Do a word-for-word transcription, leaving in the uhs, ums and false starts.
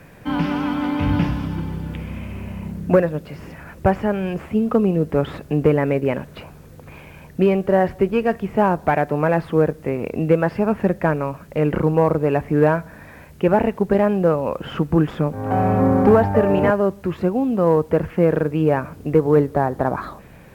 Buenas noches. Pasan cinco minutos de la medianoche. Mientras te llega quizá para tu mala suerte demasiado cercano el rumor de la ciudad que va recuperando su pulso, tú has terminado tu segundo o tercer día de vuelta al trabajo.